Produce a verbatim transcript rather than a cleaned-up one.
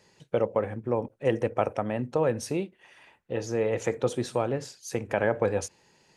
Pero, por ejemplo, el departamento en sí es de efectos visuales, se encarga pues de hacer